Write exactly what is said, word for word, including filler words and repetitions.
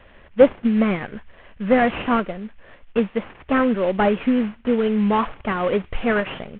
This man, Vereshchagin, is the scoundrel by whose doing Moscow is perishing.